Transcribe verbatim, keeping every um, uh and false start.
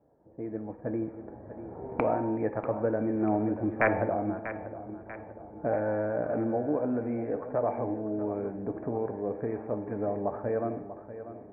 سيد المرسلين، وأن يتقبل منا ومنكم صالح الأعمال. الموضوع الذي اقترحه الدكتور فيصل جزاه الله خيرا